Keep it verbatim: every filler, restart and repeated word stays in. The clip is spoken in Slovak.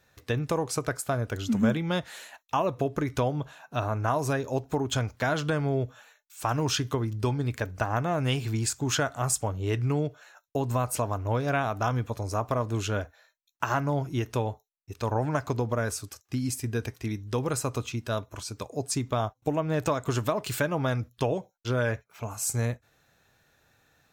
Tento rok sa tak stane, takže to mm-hmm. veríme, ale popri tom naozaj odporúčam každému fanúšikovi Dominika Dána, nech vyskúša aspoň jednu od Václava Neuera a dá mi potom zapravdu, že áno, je to Je to rovnako dobré, sú to tí istí detektívy, dobre sa to číta, proste to odsýpa. Podľa mňa je to akože veľký fenomén to, že vlastne